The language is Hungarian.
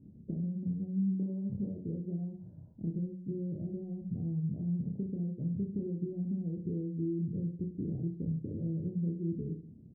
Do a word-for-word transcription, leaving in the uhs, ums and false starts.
hogy ez a, ez az, erre a, a, a kutatás, antropológia, neotöldi strukturális rendszer, rendeződés.